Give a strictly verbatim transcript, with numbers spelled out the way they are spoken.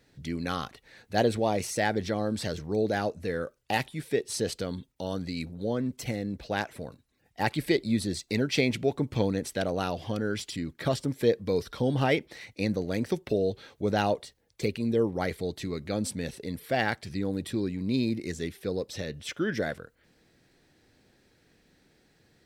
do not. That is why Savage Arms has rolled out their AccuFit system on the one ten platform. AccuFit uses interchangeable components that allow hunters to custom fit both comb height and the length of pull without taking their rifle to a gunsmith. In fact, the only tool you need is a Phillips head screwdriver.